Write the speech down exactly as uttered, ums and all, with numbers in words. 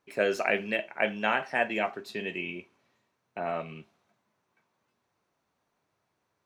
because I've ne- I've not had the opportunity. Um,